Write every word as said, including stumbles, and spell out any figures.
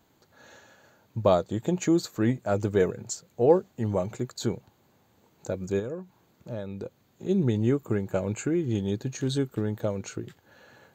But you can choose free at the variants or in one click too. Tap there, and in menu current country you need to choose your current country.